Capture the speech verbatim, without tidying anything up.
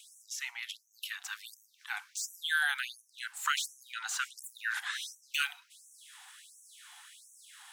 same age kids. I've got a senior and a you know, freshman and a seventh year. You know,